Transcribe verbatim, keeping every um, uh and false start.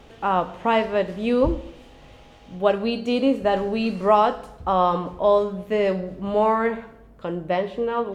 uh, private view, what we did is that we brought um, all the more conventional